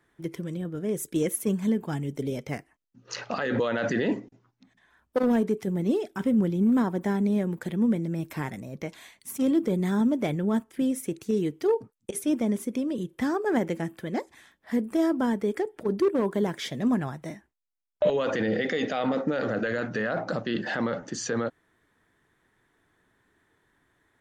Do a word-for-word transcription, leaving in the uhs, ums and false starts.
දෙතුමනි ඔබ S B S Sinhala ගුවන්විදුලියට. ආයුබෝවන් අතිනේ. ඔවයි දෙතුමනි අපි මුලින්ම අවධානය යොමු කරමු මෙන්න මේ කාරණයට. සියලු දෙනාම දැනුවත් වී සිටිය යුතු එසේ දැන සිටීම ඉතාම වැදගත් වන හෘදයාබාධයක පොදු රෝග ලක්ෂණ මොනවද? ඔව් අතිනේ ඒක ඉතාමත්ම වැදගත් දෙයක්. අපි හැම තිස්සෙම